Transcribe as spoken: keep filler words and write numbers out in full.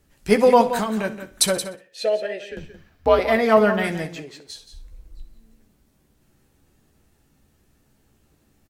People don't come to, to salvation by any other name than Jesus.